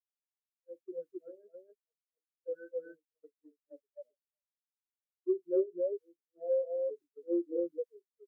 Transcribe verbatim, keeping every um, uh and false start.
Please note that all